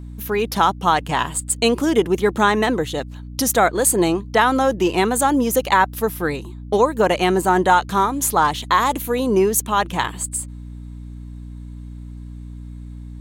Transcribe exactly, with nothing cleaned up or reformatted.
Free top podcasts included with your Prime membership. To start listening, download the Amazon Music app for free or go to amazon.com slash ad-free news podcasts.